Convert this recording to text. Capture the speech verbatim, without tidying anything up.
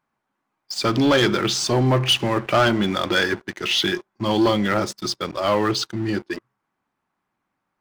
Suddenly there's so much more time in a day because she no longer has to spend hours commuting.